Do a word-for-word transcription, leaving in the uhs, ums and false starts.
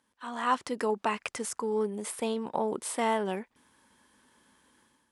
I'll have to go back to school in the same old sailor.